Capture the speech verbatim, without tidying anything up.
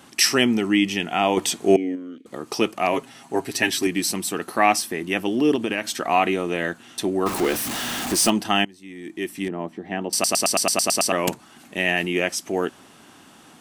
trim the region out or, or clip out or potentially do some sort of crossfade. You have a little bit extra audio there to work with. Because sometimes you, if you know, if your handle and you export